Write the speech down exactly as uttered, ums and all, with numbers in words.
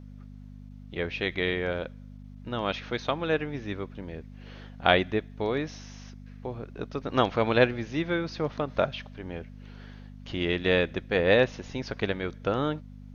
E eu cheguei a. Não, acho que foi só a Mulher Invisível primeiro. Aí depois. Porra, eu tô. Não, foi a Mulher Invisível e o Senhor Fantástico primeiro. Que ele é D P S, assim, só que ele é meio tanque.